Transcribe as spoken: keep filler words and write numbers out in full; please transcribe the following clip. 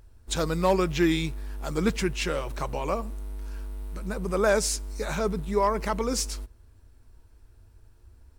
terminology and the literature of Kabbalah. But nevertheless, Herbert, you are a Kabbalist?